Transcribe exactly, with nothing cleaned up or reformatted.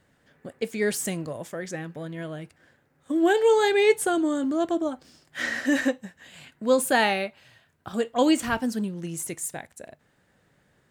if you're single, for example, and you're like, when will I meet someone? Blah, blah, blah. We'll say, oh, it always happens when you least expect it.